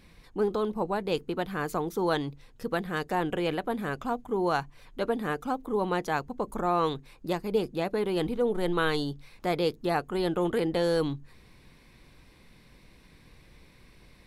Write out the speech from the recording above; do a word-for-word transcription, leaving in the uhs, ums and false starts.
เบื้องต้นพบว่าเด็กมีปัญหาสองส่วนคือปัญหาการเรียนและปัญหาครอบครัวโดยปัญหาครอบครัวมาจากผู้ปกครองอยากให้เด็กย้ายไปเรียนที่โรงเรียนใหม่แต่เด็กอยากเรียนโรงเรียนเดิม